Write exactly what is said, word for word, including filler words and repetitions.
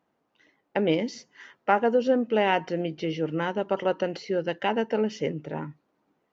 A més, paga dos empleats a mitja jornada per l'atenció de cada telecentre.